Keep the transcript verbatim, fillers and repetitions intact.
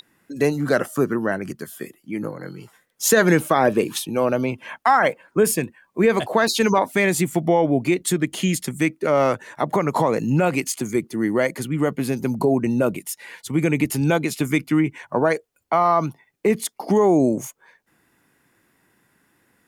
then you got to flip it around and get the fifty. You know what I mean? Seven and five eighths. You know what I mean? All right. Listen, we have a question about fantasy football. We'll get to the keys to victory. Uh, I'm going to call it nuggets to victory, right? Because we represent them golden nuggets. So we're going to get to nuggets to victory. All right. Um, it's Grove.